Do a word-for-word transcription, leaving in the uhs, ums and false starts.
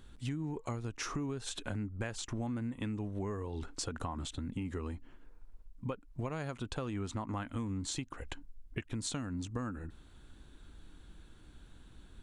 "You are the truest and best woman in the world," said Coniston eagerly. "But what I have to tell you is not my own secret. It concerns Bernard."